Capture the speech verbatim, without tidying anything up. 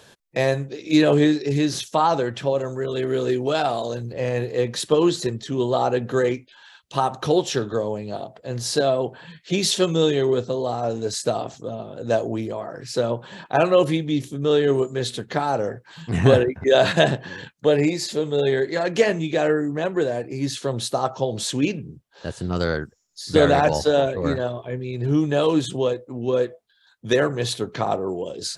And, you know, his, his father taught him really, really well and, and exposed him to a lot of great pop culture growing up. And so he's familiar with a lot of the stuff uh, that we are. So I don't know if he'd be familiar with Mister Kotter, but, uh, but he's familiar. You know, again, you got to remember that he's from Stockholm, Sweden. That's another. So that's, uh, sure. you know, I mean, who knows what, what their Mister Kotter was.